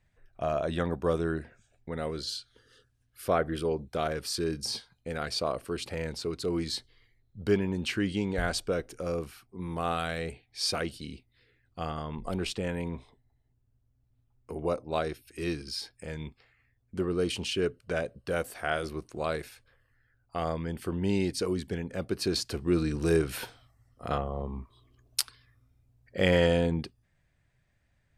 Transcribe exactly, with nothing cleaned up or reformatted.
uh, a younger brother when I was five years old die of S I D S, and I saw it firsthand. So it's always been an intriguing aspect of my psyche, um, understanding what life is and the relationship that death has with life. Um, and for me, it's always been an impetus to really live. Um, and